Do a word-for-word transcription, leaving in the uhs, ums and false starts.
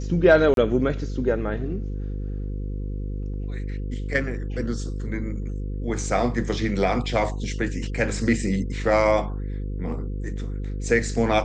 du gerne oder wo möchtest du gerne mal hin? Ich kenne, wenn du von den U S A und die verschiedenen Landschaften sprichst, ich kenne das ein bisschen. Ich war sechs Monate